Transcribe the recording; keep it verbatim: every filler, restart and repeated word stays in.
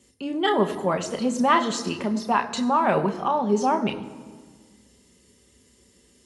You know, of course, that His Majesty comes back tomorrow with all his army.